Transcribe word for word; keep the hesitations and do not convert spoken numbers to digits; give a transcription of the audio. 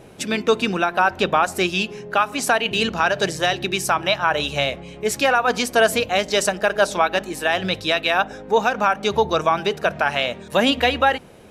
कुछ मिनटों की मुलाकात के बाद से ही काफी सारी डील भारत और इजरायल के बीच सामने आ रही है। इसके अलावा जिस तरह से एस जयशंकर का स्वागत इजरायल में किया गया वो हर भारतीय को गौरवान्वित करता है। वहीं कई बार